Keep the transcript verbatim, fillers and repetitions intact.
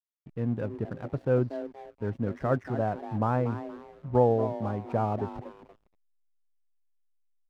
end of different episodes. There's no charge for that. My role, my job is to